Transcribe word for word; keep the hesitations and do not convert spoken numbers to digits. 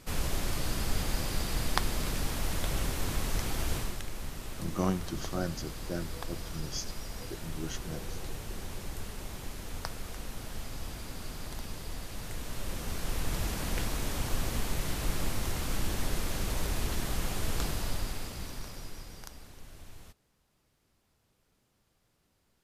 I'm going to find that damn optimist, the English myth.